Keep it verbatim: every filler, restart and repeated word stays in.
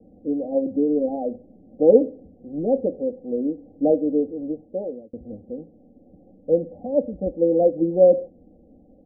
in our daily lives, both negatively, like it is in this story I just mentioned, and positively, like we read